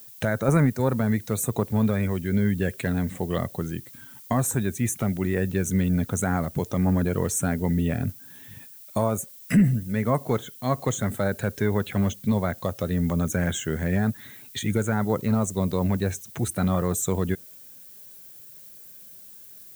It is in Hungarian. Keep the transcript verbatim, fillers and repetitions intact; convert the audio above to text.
Tehát az, amit Orbán Viktor szokott mondani, hogy ő nőügyekkel nem foglalkozik, az, hogy az isztambuli egyezménynek az állapota ma Magyarországon milyen, az még akkor, akkor sem felthető, hogyha most Novák Katalin van az első helyen, és igazából én azt gondolom, hogy ez pusztán arról szól, hogy